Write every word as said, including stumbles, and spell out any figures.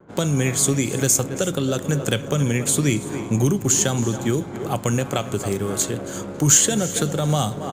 ત્રેપન મિનિટ સુધી એટલે સત્તર કલાક ને ત્રેપન મિનિટ સુધી ગુરુ પુષ્યામૃત યોગ આપણને પ્રાપ્ત થઈ રહ્યો છે. પુષ્ય નક્ષત્રમાં